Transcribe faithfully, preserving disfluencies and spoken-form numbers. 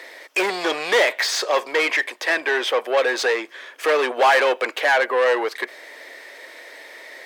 in the mix of major contenders of what is a fairly wide open category with